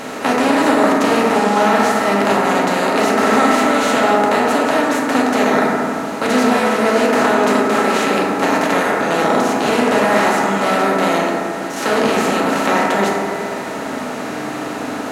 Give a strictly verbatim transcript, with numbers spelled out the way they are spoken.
At the end of the workday, the last thing I want to do is grocery shop and sometimes cook dinner, which is why I've really come to appreciate Factor meals. Eating better has never been so easy with Factor's